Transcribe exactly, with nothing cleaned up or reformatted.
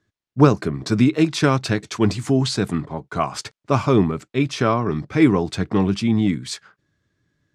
Welcome to the H R Tech twenty-four seven podcast, the home of H R and payroll technology news.